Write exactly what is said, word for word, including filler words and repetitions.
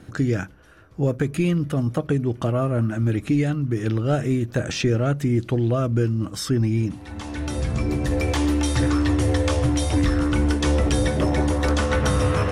وبكين تنتقد قرارا أمريكيا بإلغاء تأشيرات طلاب صينيين.